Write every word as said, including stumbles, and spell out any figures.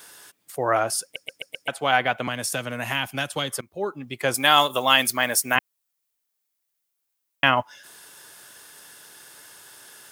for us. That's why I got the minus seven and a half. And that's why it's important, because now the line's minus nine. Now,